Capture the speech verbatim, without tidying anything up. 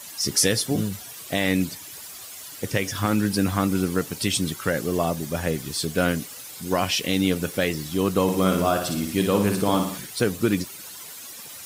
successful. Mm. And it takes hundreds and hundreds of repetitions to create reliable behavior. So don't rush any of the phases. Your dog won't lie to you. If your dog has gone, so good example.